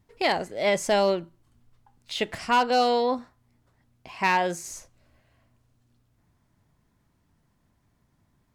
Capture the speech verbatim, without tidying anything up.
Yeah, so Chicago has